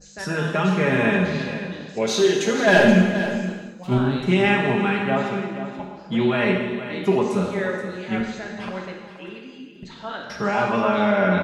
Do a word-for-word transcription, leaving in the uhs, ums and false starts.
是 Duncan， 我是 Truman。今天我们邀请一位作者 ，Traveler。